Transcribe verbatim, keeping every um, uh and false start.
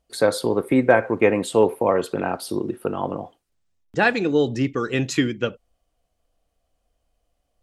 successful. The feedback we're getting so far has been absolutely phenomenal. Diving a little deeper into the